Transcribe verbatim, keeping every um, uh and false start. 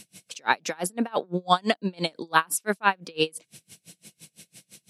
Dry, dries in about one minute, lasts for five days.